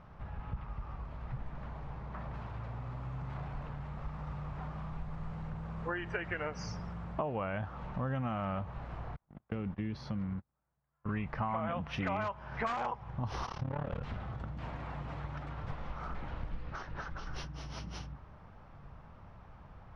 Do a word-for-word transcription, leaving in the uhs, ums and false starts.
Where are you taking us? Away. We're gonna go do some recon. Kyle, G. Kyle, Kyle! What?